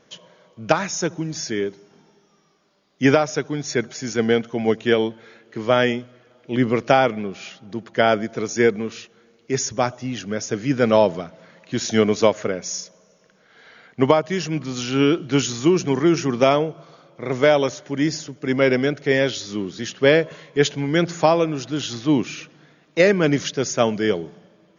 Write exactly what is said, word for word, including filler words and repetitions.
dá-se a conhecer, e dá-se a conhecer precisamente como aquele que vem libertar-nos do pecado e trazer-nos esse batismo, essa vida nova que o Senhor nos oferece. No batismo de Jesus no Rio Jordão, revela-se por isso, primeiramente, quem é Jesus. Isto é, este momento fala-nos de Jesus. É manifestação dele.